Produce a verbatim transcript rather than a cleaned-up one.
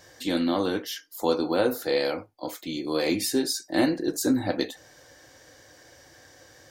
your knowledge for the welfare of the oasis and its inhabitants.